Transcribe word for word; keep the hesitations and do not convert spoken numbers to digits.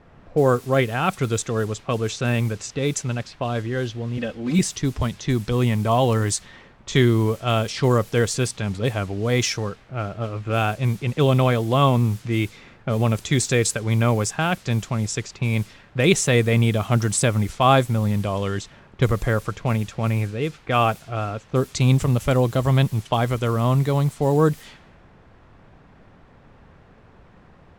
report right after the story was published saying that states in the next five years will need at least two point two billion dollars to uh, shore up their systems. They have way short uh, of that. In, in Illinois alone, the uh, one of two states that we know was hacked in twenty sixteen, they say they need one hundred seventy-five million dollars to prepare for twenty twenty. They've got uh, thirteen from the federal government and five of their own going forward.